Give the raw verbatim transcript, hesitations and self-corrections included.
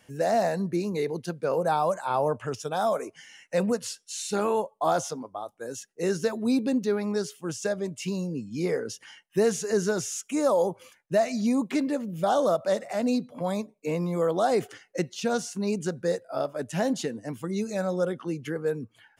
then being able to build out our personality. And what's so awesome about this is that we've been doing this for seventeen years. This is a skill that you can develop at any point in your life. It just needs a bit of attention. And for you analytically driven